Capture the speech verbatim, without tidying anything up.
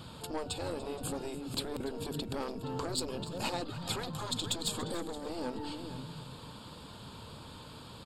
Montana, named for the three hundred fifty pound president, had three prostitutes for every man.